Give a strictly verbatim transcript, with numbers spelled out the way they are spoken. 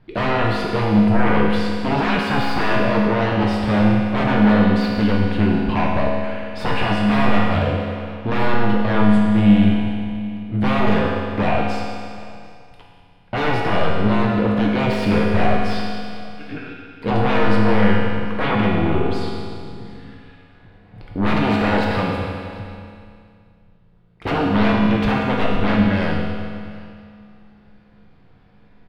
Hours in powers. It is also said of around this time other names began to pop up, such as Valahai, land of the Valor gods, Asgard, land of the Aesir gods, as well as where Odin rules. Where do these guys come from? Oh man, you're talking about one man.